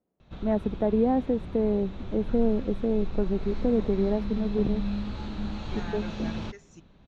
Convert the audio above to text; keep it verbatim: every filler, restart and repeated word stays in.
¿Me aceptarías este ese ese consejito de que vieras unos videos? Claro, TikTok? claro que sí.